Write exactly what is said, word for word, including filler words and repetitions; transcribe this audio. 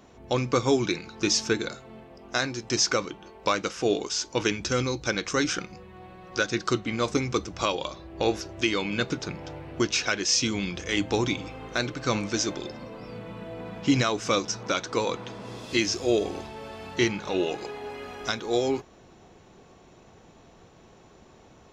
On beholding this figure, and discovered by the force of internal penetration that it could be nothing but the power of the Omnipotent, which had assumed a body and become visible, he now felt that God is all in all, and all